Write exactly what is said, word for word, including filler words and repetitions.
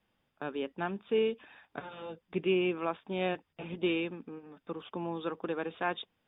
Vietnamci, kdy vlastně tehdy v průzkumu z roku devadesát